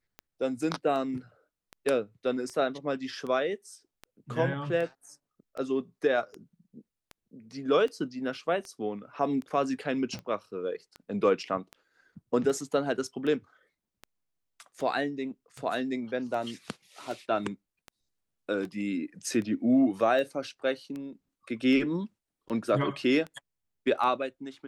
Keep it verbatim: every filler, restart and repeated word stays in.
Dann sind dann, ja, dann ist da einfach mal die Schweiz komplett, ja, ja. also der, die Leute, die in der Schweiz wohnen, haben quasi kein Mitspracherecht in Deutschland. Und das ist dann halt das Problem. Vor allen Dingen, vor allen Dingen, wenn dann, hat dann äh, die C D U Wahlversprechen gegeben und gesagt, ja. okay, wir arbeiten nicht